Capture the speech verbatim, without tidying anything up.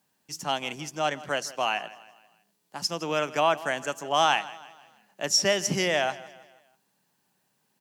his tongue and he's not impressed by it. That's not the word of God, friends. That's a lie. It says here